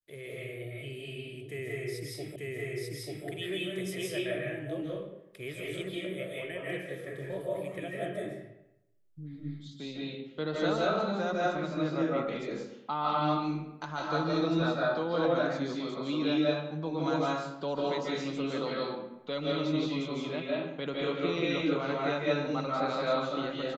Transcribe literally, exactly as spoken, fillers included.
eh, y te, circun- te circunscriben y te ciegan al mundo que ellos quieren eh, ponerte frente a tus ojos, literalmente. Mm, sí, pero ¿sabes dónde se adapta? Son así de rapidez. Am, ajá, todo el mundo se adaptó, la gente siguió con su vida, un poco más torpes incluso, pero todo el mundo siguió con su vida, pero creo que los que van a quedar como más rezagados son aquellas personas